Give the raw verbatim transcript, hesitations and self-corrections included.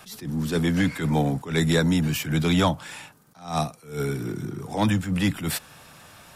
Vous avez vu que mon collègue et ami, M. Le Drian, a euh, rendu public le